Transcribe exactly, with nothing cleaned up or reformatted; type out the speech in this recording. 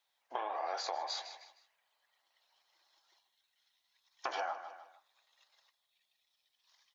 Restaurants. Ja.